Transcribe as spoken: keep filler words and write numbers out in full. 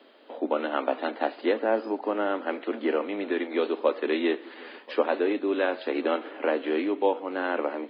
خوبان هموطن تسلیت عرض بکنم. همینطور گرامی می‌داریم یاد و خاطره شهدای دولت، شهیدان رجایی و باهنر و همین